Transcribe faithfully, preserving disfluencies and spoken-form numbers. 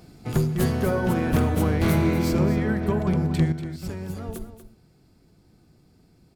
You're going away, so you're going to say